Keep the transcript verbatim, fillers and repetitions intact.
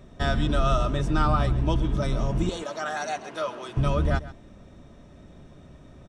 Have, you know, uh, I mean, it's not like most people say, oh, V eight, I gotta have that to go. Well, no, it got